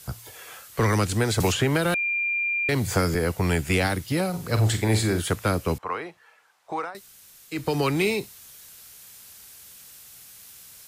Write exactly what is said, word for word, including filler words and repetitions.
προγραμματισμένες από σήμερα. Θα έχουν διάρκεια, έχουν ξεκινήσει στις επτά το πρωί. Κουράγιο, υπομονή.